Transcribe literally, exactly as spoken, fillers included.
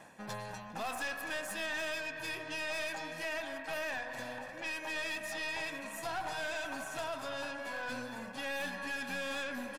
Naz etme sevdiğim gel benim için salım salım. Gel gülüm